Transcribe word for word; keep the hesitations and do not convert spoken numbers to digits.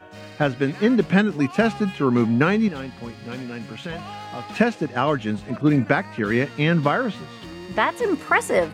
has been independently tested to remove ninety-nine point nine nine percent of tested allergens, including bacteria and viruses. That's impressive.